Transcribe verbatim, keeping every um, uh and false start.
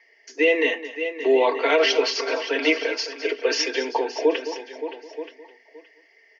Zdenė buvo karštas katalikas ir pasirinko kurti